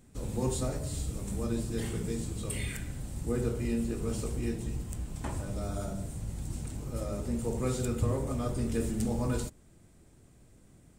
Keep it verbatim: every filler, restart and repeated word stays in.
on both sides, on what is the expectations of Greater P N G and rest of P N G. And uh, uh, I think for President Trump, nothing can be more honest.